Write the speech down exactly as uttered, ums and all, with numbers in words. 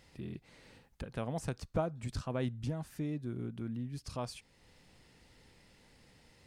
Tu as vraiment cette patte du travail bien fait de, de l'illustration.